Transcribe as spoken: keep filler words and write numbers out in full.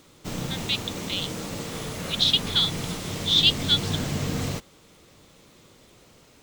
her victory. When she comes, she comes